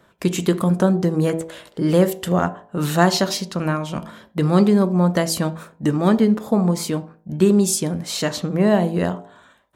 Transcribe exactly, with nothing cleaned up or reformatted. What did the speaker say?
que tu te contentes de miettes, lève-toi, va chercher ton argent, demande une augmentation, demande une promotion, démissionne, cherche mieux ailleurs.